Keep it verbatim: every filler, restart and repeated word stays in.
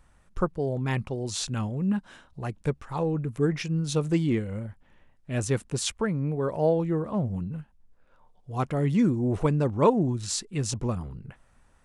purple mantles known, like the proud virgins of the year, as if the spring were all your own. What are you when the rose is blown?